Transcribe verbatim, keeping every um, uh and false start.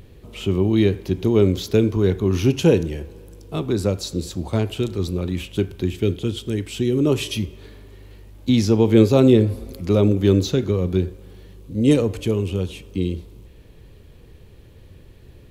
Przywołuję tytułem wstępu jako życzenie, aby zacni słuchacze doznali szczypty świątecznej przyjemności i zobowiązanie dla mówiącego, aby nie obciążać i